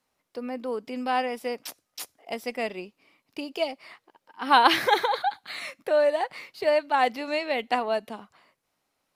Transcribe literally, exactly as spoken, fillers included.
तो मैं दो तीन बार ऐसे ऐसे कर रही। ठीक है। हाँ। तो ना शोएब बाजू में ही बैठा हुआ था।